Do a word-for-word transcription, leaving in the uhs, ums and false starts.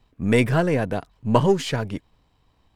ꯃꯦꯘꯥꯂꯌꯥꯗ ꯃꯍꯧꯁꯥꯒꯤ